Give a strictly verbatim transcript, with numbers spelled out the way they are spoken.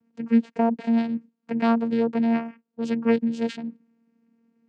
The Greeks called Pan the god of the open air, was a great musician.